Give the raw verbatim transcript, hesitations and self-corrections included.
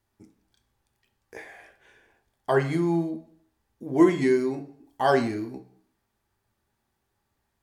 Are you, were you, are you